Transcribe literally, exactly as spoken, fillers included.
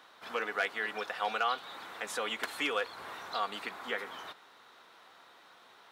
literally right here, even with the helmet on, and so you could feel it. Um, you could, yeah.